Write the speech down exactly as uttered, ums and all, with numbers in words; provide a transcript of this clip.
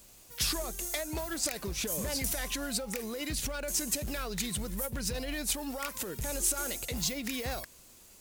Truck and motorcycle shows. Manufacturers of the latest products and technologies with representatives from Rockford, Panasonic, and J V L.